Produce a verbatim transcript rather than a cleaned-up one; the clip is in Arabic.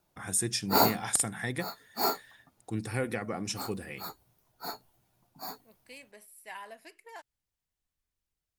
ما حسيتش ان هي احسن حاجة، كنت هرجع بقى مش هاخدها يعني. اوكي، بس على فكرة